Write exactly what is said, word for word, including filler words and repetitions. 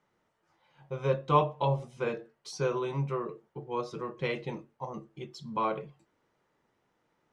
The top of the cylinder was rotating on its body.